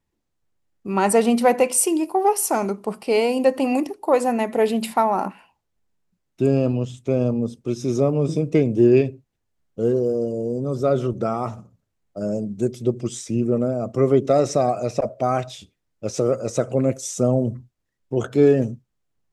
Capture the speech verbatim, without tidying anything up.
Mas a gente vai ter que seguir conversando, porque ainda tem muita coisa, né, pra gente falar. Temos, temos, precisamos entender eh, e nos ajudar eh, dentro do possível, né? Aproveitar essa, essa parte, essa, essa conexão, porque